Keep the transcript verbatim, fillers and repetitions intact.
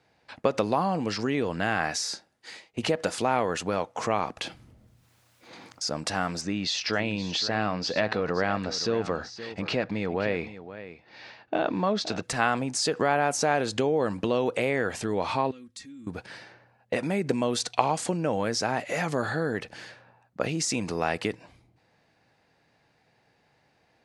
But the lawn was real nice. He kept the flowers well cropped. Sometimes these strange sounds echoed around the silver and kept me away. Uh, most of the time, he'd sit right outside his door and blow air through a hollow tube. It made the most awful noise I ever heard, but he seemed to like it.